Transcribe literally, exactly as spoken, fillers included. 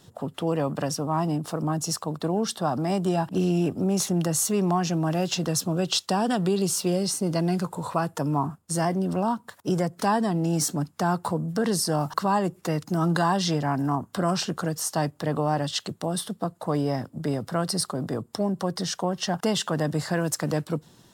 kulture, obrazovanja, informacijskog društva, medija i mislim da svi možemo reći da smo već tada bili svjesni da nekako hvatamo zadnji vlak i da tada nismo tako brzo, kvalitetno, angažirano prošli kroz taj pregovarački postupak koji je bio proces, koji je bio pun poteškoća. Teško da bi Hrvatska, da je